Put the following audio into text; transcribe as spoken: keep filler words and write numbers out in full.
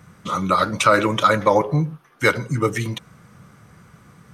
Anlagenteile und Einbauten werden überwiegend